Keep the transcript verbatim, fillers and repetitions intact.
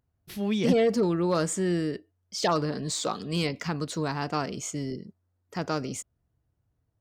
敷衍。贴图如果是笑得很爽，你也看不出来他到底是他到底是